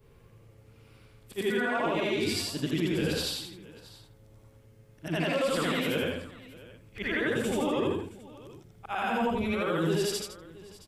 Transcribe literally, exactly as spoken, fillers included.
Figure out ways to do this. And that goes for me. Here, the flu. I hope you are this